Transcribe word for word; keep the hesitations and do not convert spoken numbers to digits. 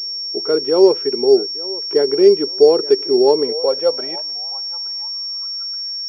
O cardeal afirmou que a grande porta que o homem pode abrir